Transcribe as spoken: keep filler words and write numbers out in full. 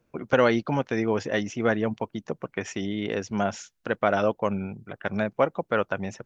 Pero ahí, como te digo, ahí sí varía un poquito porque sí es más preparado con la carne de puerco, pero también se